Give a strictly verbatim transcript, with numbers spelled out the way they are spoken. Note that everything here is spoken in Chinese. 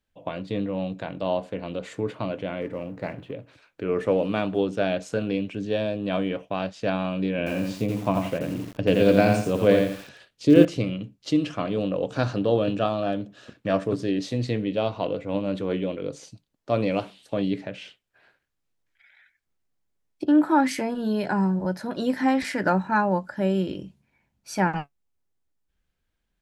环境中感到非常的舒畅的这样一种感觉。比如说我漫步在森林之间，鸟语花香，令人心旷神怡。而且这个单词会其实挺经常用的，我看很多文章来描述自己心情比较好的时候呢，就会用这个词。到你了，从一开始。心旷神怡啊，我从一开始的话，我可以想